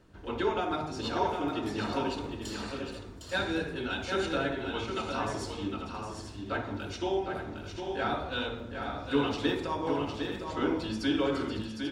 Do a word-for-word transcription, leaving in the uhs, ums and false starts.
Und Yoda machte sich auf und ging in die andere Richtung. Er will in ein Schiff steigen und nach Tarsis fliehen. Dann kommt ein Sturm, dann kommt ein Sturm. Ja, äh, ja, Yoda schläft aber, Yoda schläft aber. Schön, die Seeleute, die, die